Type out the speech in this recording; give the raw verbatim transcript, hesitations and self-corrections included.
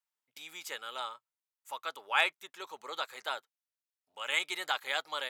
TV चॅनलां फकत वायट तितल्यो खबरो दाखयतात. बरेंय कितें दाखयात मरे.